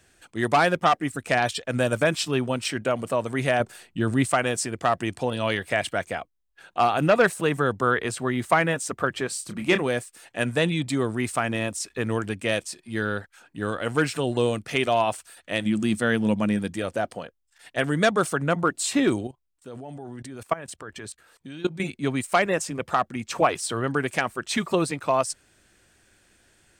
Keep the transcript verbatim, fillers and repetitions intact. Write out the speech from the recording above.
But you're buying the property for cash, and then eventually, once you're done with all the rehab, you're refinancing the property and pulling all your cash back out. Uh, another flavor of BRRRR is where you finance the purchase to begin with, and then you do a refinance in order to get your your original loan paid off, and you leave very little money in the deal at that point. And remember, for number two, the one where we do the finance purchase, you'll be you'll be financing the property twice. So remember to account for two closing costs.